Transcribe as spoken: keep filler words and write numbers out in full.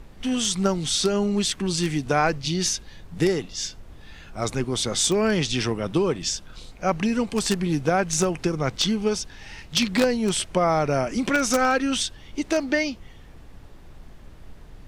não são exclusividades deles. As negociações de jogadores abriram possibilidades alternativas de ganhos para empresários e também